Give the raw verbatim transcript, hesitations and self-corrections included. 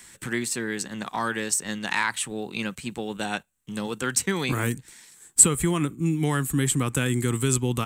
producers and the artists and the actual, you know, people that know what they're doing. Right. So if you want more information about that, you can go to visible dot